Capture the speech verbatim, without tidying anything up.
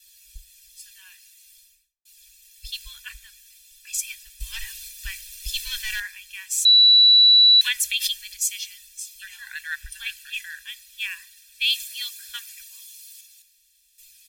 so that people at the, I say at the bottom, but people that are, I guess, ones making the decisions, you for know, sure, underrepresented, like, for it, sure. Uh, yeah, they feel comfortable